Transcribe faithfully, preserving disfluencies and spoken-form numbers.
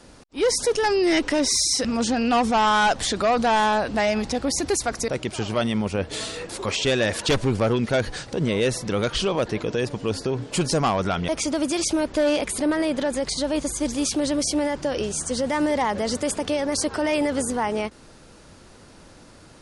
Jest to dla mnie jakaś może nowa przygoda, daje mi to jakąś satysfakcję. Takie przeżywanie może w kościele, w ciepłych warunkach, to nie jest droga krzyżowa, tylko to jest po prostu ciut za mało dla mnie. Jak się dowiedzieliśmy o tej ekstremalnej drodze krzyżowej, to stwierdziliśmy, że musimy na to iść, że damy radę, że to jest takie nasze kolejne wyzwanie.